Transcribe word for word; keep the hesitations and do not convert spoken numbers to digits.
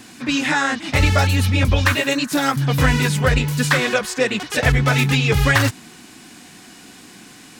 behind. Anybody who's being bullied at any time, a friend is ready to stand up steady. To everybody be a friend.